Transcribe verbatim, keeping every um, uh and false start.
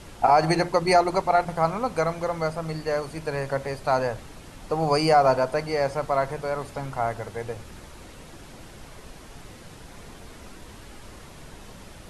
आज भी जब कभी आलू का पराठा खाना ना, गरम गरम वैसा मिल जाए, उसी तरह का टेस्ट आ जाए, तो वो वही याद आ जाता है कि ऐसा पराठे तो यार उस टाइम खाया करते थे।